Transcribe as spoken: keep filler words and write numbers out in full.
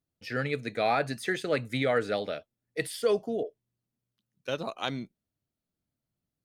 Journey of the Gods. It's seriously like V R Zelda. It's so cool. That's I'm